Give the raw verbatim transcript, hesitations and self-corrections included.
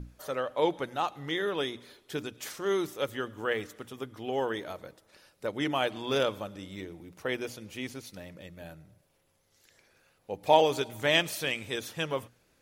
that are open not merely to the truth of your grace, but to the glory of it, that we might live unto you. We pray this in Jesus' name, amen. Well, Paul is advancing his hymn of